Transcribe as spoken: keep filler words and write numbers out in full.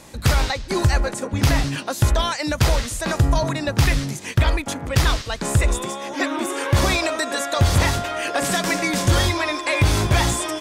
Girl like you ever till we met. A star in the forties, centerfold in the fifties. Got me tripping out like sixties, hippies. Queen of the discotheque, a seventies dream and an eighties best.